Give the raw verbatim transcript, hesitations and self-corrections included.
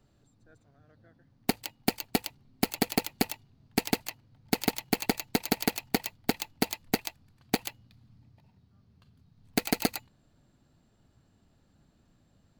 Test on the autococker.